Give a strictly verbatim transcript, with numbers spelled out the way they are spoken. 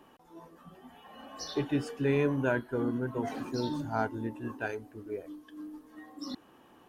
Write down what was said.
It is claimed that government officials had little time to react.